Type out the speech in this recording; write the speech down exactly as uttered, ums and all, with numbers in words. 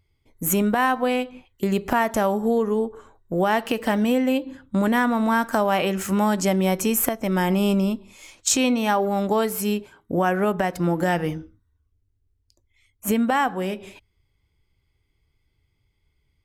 Zimbabwe ilipata uhuru wake kamili mnamo mwaka wa elfu moja mia tisa themanini chini ya uongozi wa Robert Mugabe. Zimbabwe